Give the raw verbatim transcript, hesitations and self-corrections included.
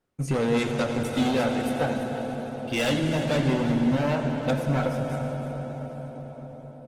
De esta festividad es tal que hay una calle denominada Las Marzas.